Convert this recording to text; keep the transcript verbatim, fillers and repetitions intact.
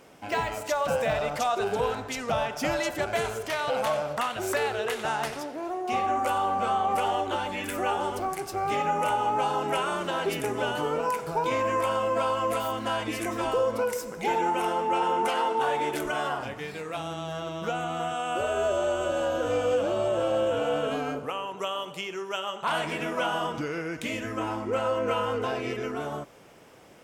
Guys, girls, daddy called it wouldn't be right to leave your best girl home on a Saturday night. Get around, round, round, I get around. Get around, round, round, I get around. Get around, round, round, I get around. Get around, round, round, I get around. I get around, round, round, round, get around. I get around. Get around, round, round, I get around.